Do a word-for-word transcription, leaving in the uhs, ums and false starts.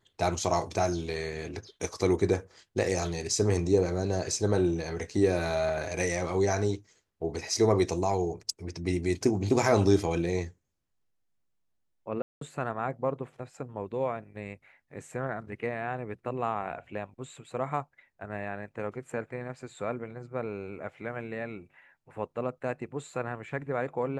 بتاع المصارعه بتاع ال- القتال وكده. لا يعني السينما الهنديه بامانه، السينما الامريكيه رايقه قوي يعني. وبتحس ان هم بيطلعوا بت- بي- بينتجوا بينتجوا حاجه نظيفه ولا ايه؟ والله بص، انا معاك برضو في نفس الموضوع ان السينما الامريكيه يعني بتطلع افلام. بص بصراحه، انا يعني انت لو جيت سالتني نفس السؤال بالنسبه للافلام اللي هي المفضله بتاعتي، بص انا مش هكدب عليك